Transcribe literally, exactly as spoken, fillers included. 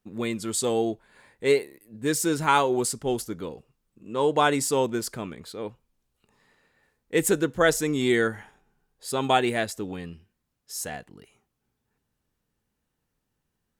wins or so. It, this is how it was supposed to go. Nobody saw this coming. So it's a depressing year. Somebody has to win, sadly.